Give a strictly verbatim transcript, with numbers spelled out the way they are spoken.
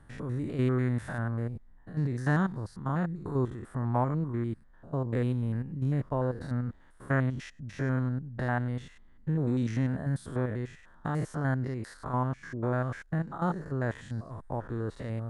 for the Aryan family, and examples might be quoted from modern Greek, Albanian, Neapolitan, French, German, Danish, Norwegian and Swedish, Icelandic, Scotch, Welsh, and other collections of popular tales.